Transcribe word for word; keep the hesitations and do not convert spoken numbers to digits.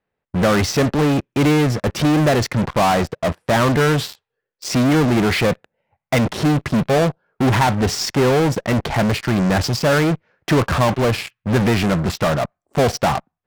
Very simply, it is a team that is comprised of founders, senior leadership, and key people who have the skills and chemistry necessary to accomplish the vision of the startup. Full stop.